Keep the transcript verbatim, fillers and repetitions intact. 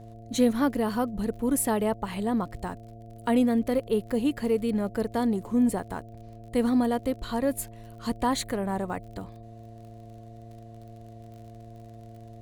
जेव्हा ग्राहक भरपूर साड्या पाहायला मागतात आणि नंतर एकही खरेदी न करता निघून जातात तेव्हा मला ते फारच हताश करणारं वाटतं.